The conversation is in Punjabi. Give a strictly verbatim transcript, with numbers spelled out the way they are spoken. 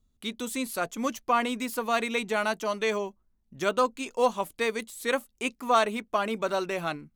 ਕੀ ਤੁਸੀਂ ਸੱਚਮੁੱਚ ਪਾਣੀ ਦੀ ਸਵਾਰੀ ਲਈ ਜਾਣਾ ਚਾਹੁੰਦੇ ਹੋ ਜਦੋਂ ਕਿ ਉਹ ਹਫ਼ਤੇ ਵਿੱਚ ਸਿਰਫ਼ ਇੱਕ ਵਾਰ ਹੀ ਪਾਣੀ ਬਦਲਦੇ ਹਨ?